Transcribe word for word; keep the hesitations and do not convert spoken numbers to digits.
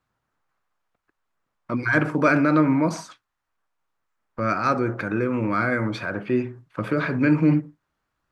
اما عرفوا بقى ان انا من مصر، فقعدوا يتكلموا معايا ومش عارف ايه. ففي واحد منهم